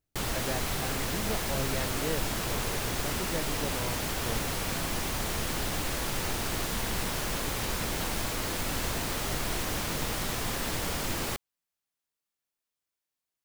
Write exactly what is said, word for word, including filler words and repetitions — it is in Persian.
و در تنظیم آینده قسمت جدید ما کنیم.